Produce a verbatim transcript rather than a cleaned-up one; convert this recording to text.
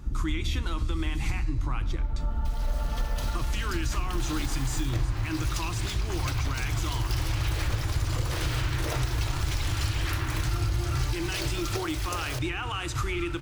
Creation of the Manhattan Project. A furious arms race ensues, and the costly war drags on. In nineteen forty-five, the Allies created the